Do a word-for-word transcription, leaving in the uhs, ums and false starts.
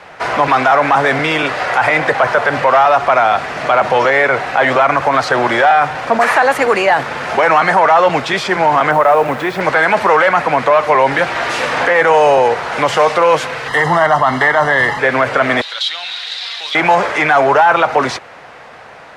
Nos mandaron más de mil agentes para esta temporada para, para poder ayudarnos con la seguridad. ¿Cómo está la seguridad? Bueno, ha mejorado muchísimo, ha mejorado muchísimo. Tenemos problemas como en toda Colombia, pero nosotros, es una de las banderas de, de nuestra administración. Pudimos inaugurar la policía.